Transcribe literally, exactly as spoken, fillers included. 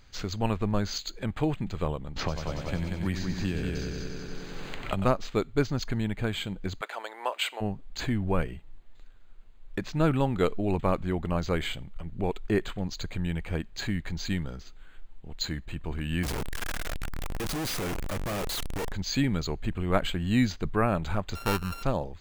is one of the most important developments, I think, in recent years. And that's that business communication is becoming much more two-way. It's no longer all about the organization and what it wants to communicate to consumers or to people who use it. It's also about what consumers or people who actually use the brand have to say themselves.